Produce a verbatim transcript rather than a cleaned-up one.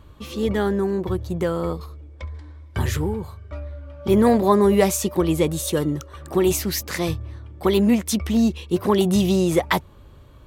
d'un nombre qui dort. Un jour, les nombres en ont eu assez qu'on les additionne, qu'on les soustrait, qu'on les multiplie et qu'on les divise à